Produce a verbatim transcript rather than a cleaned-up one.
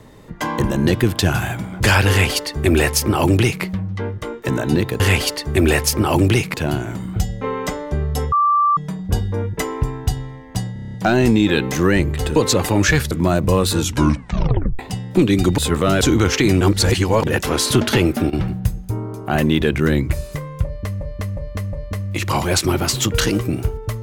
In the nick of time. Gerade recht im letzten Augenblick. In the nick of recht im letzten Augenblick. Time. I need a drink to Geburtstag vom Chef. My boss's birthday. Um den Geburtstag zu überstehen, um etwas zu trinken. I need a drink. Ich brauche erstmal was zu trinken.